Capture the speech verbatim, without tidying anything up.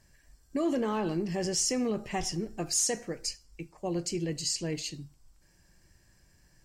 Northern Ireland has a similar pattern of separate equality legislation.